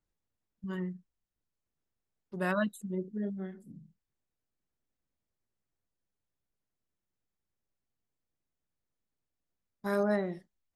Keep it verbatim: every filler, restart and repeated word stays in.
Ouais. Bah ouais, tu m'étonnes, ouais. Ah ouais.